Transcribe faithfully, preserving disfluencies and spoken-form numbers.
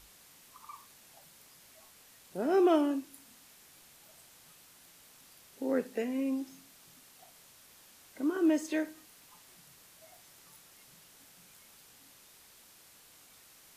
Come on. Poor things. Come on, mister.